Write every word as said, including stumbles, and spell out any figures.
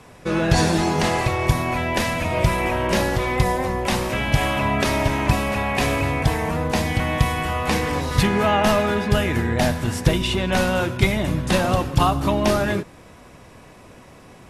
Two hours later at the station again, tell popcorn and